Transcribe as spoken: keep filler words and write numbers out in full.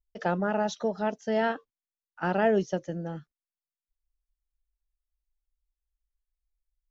hamar asko jartzea arraro izaten da.